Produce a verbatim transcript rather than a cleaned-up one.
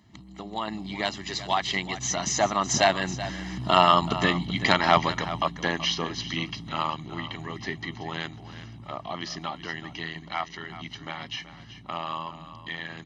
The one you guys were just watching, it's uh, seven on seven, um, but then you kind of have like a, a bench, so to speak, um, where you can rotate people in. Uh, obviously not during the game, after each match. Um, and